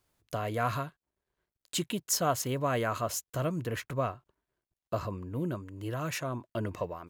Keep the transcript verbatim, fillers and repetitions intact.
तायाः चिकित्सासेवायाः स्तरं दृष्ट्वा अहं नूनं निराशाम् अनुभवामि।